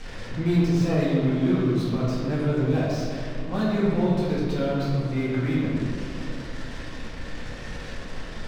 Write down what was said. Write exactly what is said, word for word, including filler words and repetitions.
You mean to say you will lose, but nevertheless, why do you hold to the terms of the agreement?